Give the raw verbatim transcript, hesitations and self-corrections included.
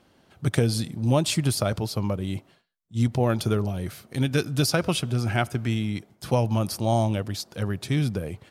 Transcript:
Because once you disciple somebody, you pour into their life. And it, discipleship doesn't have to be twelve months long every every Tuesday.